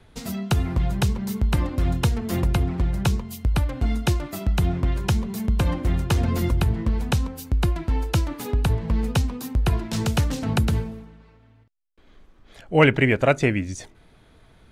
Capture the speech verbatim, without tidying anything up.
Оля, привет, рад тебя видеть.